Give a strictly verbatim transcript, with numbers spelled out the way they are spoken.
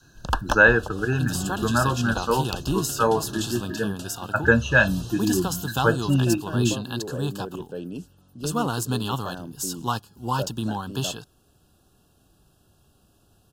За это время международное сообщество стало свидетелем окончания периода потери, as well as many other ideas, like why to be more ambitious.